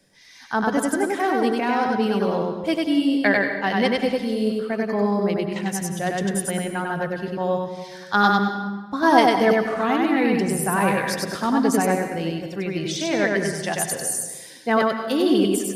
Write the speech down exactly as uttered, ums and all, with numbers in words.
Um, but it's going to kind of leak out and be a little picky or uh, nitpicky, critical, maybe kind of some judgments landed on other people. Um, but their primary desires, the common desire that they, the three of these share, is justice. Now, AIDS